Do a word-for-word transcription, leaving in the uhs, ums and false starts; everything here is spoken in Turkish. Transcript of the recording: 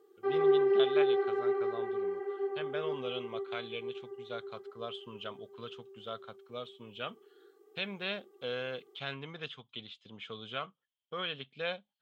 Win-win derler ya, kazan kazan durumu. Hem ben onların makalelerine çok güzel katkılar sunacağım, okula çok güzel katkılar sunacağım. Hem de e, kendimi de çok geliştirmiş olacağım. Böylelikle